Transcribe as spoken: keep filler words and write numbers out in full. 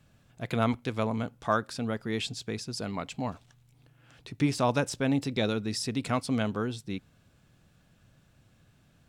economic development, parks and recreation spaces, and much more. To piece all that spending together, the City Council members, the